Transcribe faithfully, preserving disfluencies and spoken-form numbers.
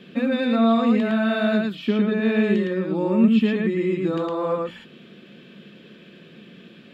ولایت شده غنچه بیدار